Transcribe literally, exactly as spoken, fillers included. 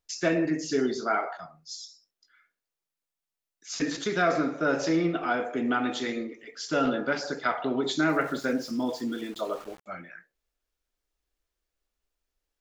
extended series of outcomes. Since two thousand thirteen, I've been managing external investor capital, which now represents a multi-million dollar portfolio.